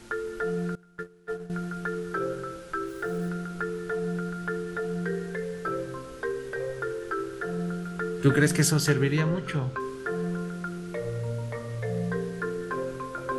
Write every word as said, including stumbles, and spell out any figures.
¿Tú crees que eso serviría mucho?